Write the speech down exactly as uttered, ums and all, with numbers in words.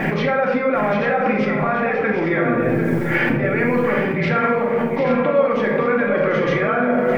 social ha sido la bandera principal de este gobierno. Debemos profundizarlo con todos los sectores de nuestra sociedad